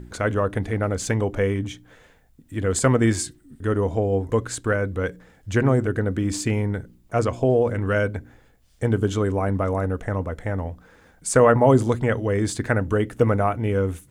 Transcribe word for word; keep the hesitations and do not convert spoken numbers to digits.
SideJar contained on a single page. You know, some of these go to a whole book spread, but generally they're going to be seen as a whole and read individually line by line or panel by panel. So I'm always looking at ways to kind of break the monotony of